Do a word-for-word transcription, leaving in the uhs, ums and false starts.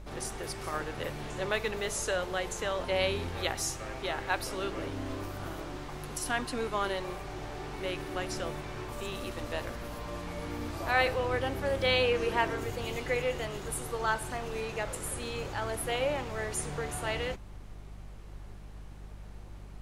this this part of it. Am I going to miss uh, light sail day? Yes. Yeah, absolutely. Um, it's time to move on and make light sail B even better. Alright, well, we're done for the day. We have everything integrated, and this is the last time we got to see L S A, and we're super excited.